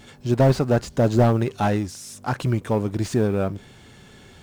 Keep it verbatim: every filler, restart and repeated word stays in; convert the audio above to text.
že dajú sa dať touchdowny aj s akýmikoľvek receiverami.